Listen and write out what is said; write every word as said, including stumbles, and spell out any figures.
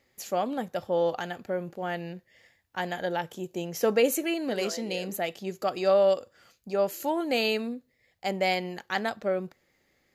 from, like the whole anak perempuan, anak lelaki thing. So basically in Malaysian no names, like you've got your your full name and then anak perempuan